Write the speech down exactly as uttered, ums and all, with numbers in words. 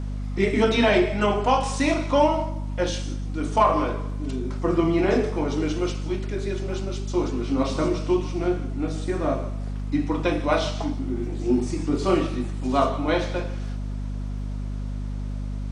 eu direi, não pode ser com as, de forma uh, predominante com as mesmas políticas e as mesmas pessoas, mas nós estamos todos na, na sociedade. E, portanto, acho que em situações de dificuldade como esta,